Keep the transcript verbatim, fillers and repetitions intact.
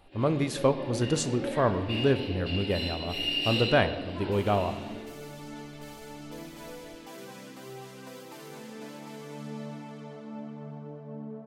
Among these folk was a dissolute farmer who lived near Mugenyama, on the bank of the Oigawa.